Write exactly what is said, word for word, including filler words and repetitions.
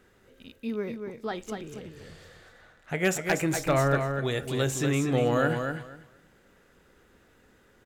you were, you were like, like, like, like I guess I, guess I can, I can start, start with, with listening, listening more. more